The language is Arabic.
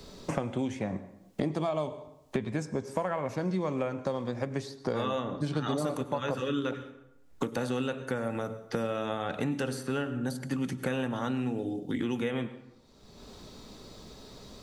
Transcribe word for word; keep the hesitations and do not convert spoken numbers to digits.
ما فهمتوش يعني. انت بقى لو بتس- بتتفرج على الافلام دي ولا انت ما بتحبش ت- اه تشغل انا اصلا دماغك كنت عايز تفكر؟ اقول لك كنت عايز اقول لك آه، ما ت... انترستيلر ناس كتير بتتكلم عنه ويقولوا جامد.